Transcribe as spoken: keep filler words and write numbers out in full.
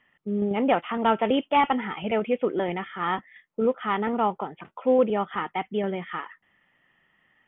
อืมงั้นเดี๋ยวทางเราจะรีบแก้ปัญหาให้เร็วที่สุดเลยนะคะคุณลูกค้านั่งรอก่อนสักครู่เดียวค่ะแป๊บเดียวเลยค่ะ